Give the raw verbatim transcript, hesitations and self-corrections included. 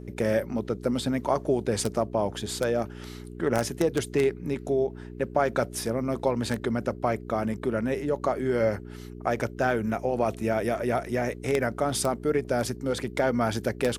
mutta tämmöisissä niin kuin akuuteissa tapauksissa. Ja kyllähän se tietysti niin kuin ne paikat, siellä on noin kolmekymmentä paikkaa, niin kyllä ne joka yö aika täynnä ovat ja, ja, ja, ja heidän kanssaan pyritään sitten myöskin käymään sitä keskustelua